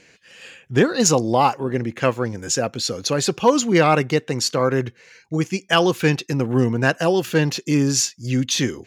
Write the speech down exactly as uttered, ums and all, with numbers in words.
There is a lot we're going to be covering in this episode, so I suppose we ought to get things started with the elephant in the room, and that elephant is U two.